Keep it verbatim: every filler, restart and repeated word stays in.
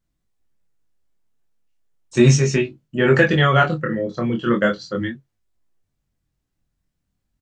Sí, sí, sí. Yo nunca he tenido gatos, pero me gustan mucho los gatos también.